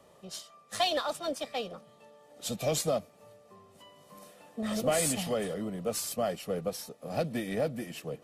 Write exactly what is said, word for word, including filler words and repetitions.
ماشي خاينه اصلا، انت خاينه. ست حسنى اسمعيني شوي عيوني، بس اسمعي شوي، بس هدئي هدئي شوي.